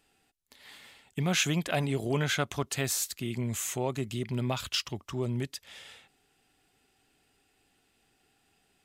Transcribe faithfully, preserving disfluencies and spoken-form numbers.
Immer schwingt ein ironischer Protest gegen vorgegebene Machtstrukturen mit,